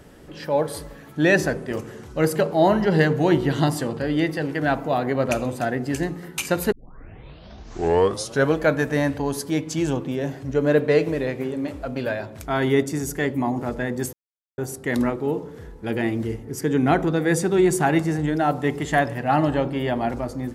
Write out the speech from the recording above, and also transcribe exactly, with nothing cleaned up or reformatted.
Shots ले सकते हो। और इसका ऑन जो है वो यहाँ से होता है। ये चल के मैं आपको आगे बताता हूँ सारी चीज़ें। सबसे स्ट्रेबल कर देते हैं तो उसकी एक चीज़ होती है जो मेरे बैग में रह गई है, मैं अभी लाया। आ, ये चीज़ इसका एक माउंट आता है जिस इस कैमरा को लगाएंगे। इसका जो नट होता है, वैसे तो ये सारी चीज़ें जो है ना आप देख के शायद हैरान हो जाओ कि ये हमारे पास नहीं,